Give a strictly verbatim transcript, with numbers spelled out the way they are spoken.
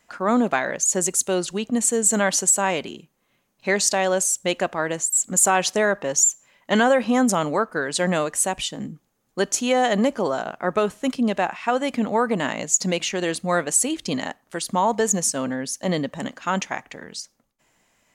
coronavirus has exposed weaknesses in our society. Hairstylists, makeup artists, massage therapists, and other hands-on workers are no exception. Latia and Nicola are both thinking about how they can organize to make sure there's more of a safety net for small business owners and independent contractors.